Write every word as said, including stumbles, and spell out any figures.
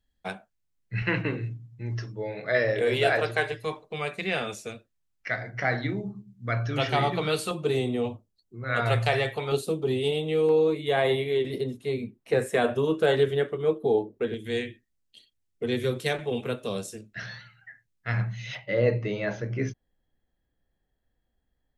Ah, Muito bom. É, é eu ia verdade. trocar de corpo com uma criança. Ca- caiu, bateu o Trocava com joelho. meu sobrinho. Eu Ah, trocaria com meu sobrinho, e aí ele, ele que quer ser adulto, aí ele vinha pro meu corpo, pra ele ver, pra ele ver o que é bom pra tosse. é, tem essa questão.